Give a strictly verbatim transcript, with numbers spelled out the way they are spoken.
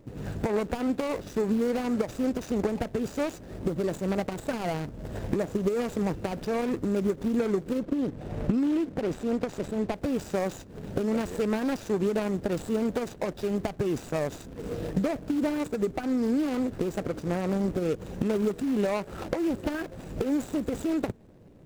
Por lo tanto, subieron doscientos cincuenta pesos desde la semana pasada. Los fideos mostachol medio kilo Luchetti, mil trescientos sesenta pesos. En una semana subieron trescientos ochenta pesos. Dos tiras de pan miñón, que es aproximadamente medio kilo, hoy está en setecientos